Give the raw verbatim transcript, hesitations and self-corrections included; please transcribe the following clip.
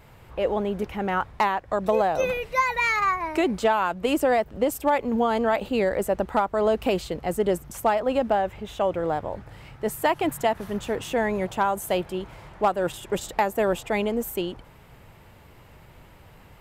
it will need to come out at or below. Good job. These are at, this right one right here is at the proper location, as it is slightly above his shoulder level. The second step of ensuring your child's safety while they're, as they're restrained in the seat